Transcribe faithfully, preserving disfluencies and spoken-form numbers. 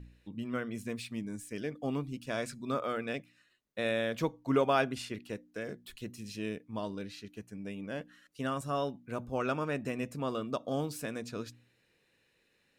Bilmiyorum izlemiş miydin Selin? Onun hikayesi buna örnek. Ee, çok global bir şirkette, tüketici malları şirketinde yine finansal raporlama ve denetim alanında on sene çalıştı.